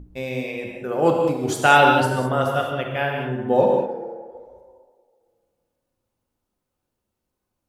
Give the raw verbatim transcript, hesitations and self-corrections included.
ε, ό,τι γουστάρουν στην ομάδα θα έχουν κάνει μπο.